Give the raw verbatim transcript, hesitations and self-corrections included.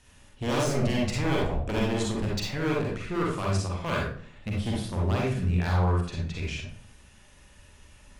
Yes, indeed, terrible, but it is with a terror that purifies the heart and keeps the life in the hour of temptation.